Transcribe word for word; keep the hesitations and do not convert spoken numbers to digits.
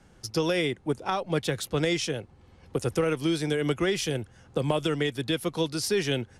was delayed without much explanation. With the threat of losing their immigration, the mother made the difficult decision